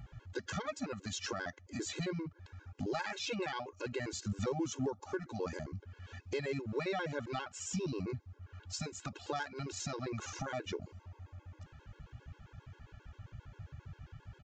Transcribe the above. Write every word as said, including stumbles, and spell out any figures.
The content of this track is him lashing out against those who are critical of him in a way I have not seen since the platinum-selling Fragile.